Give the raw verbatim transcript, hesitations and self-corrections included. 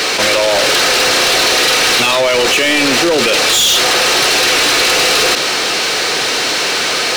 at all. Now I will change drill bits.